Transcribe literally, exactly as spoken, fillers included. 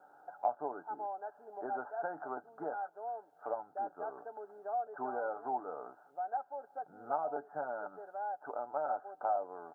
Authority is a sacred gift from people to their rulers, not a chance to amass power